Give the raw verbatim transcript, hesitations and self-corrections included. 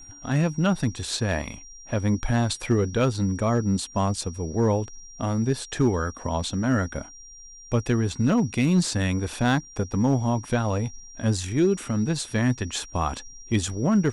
I have nothing to say, having passed through a dozen garden spots of the world on this tour across America. But there is no gainsaying the fact that the Mohawk Valley, as viewed from this vantage spot, is wonderful.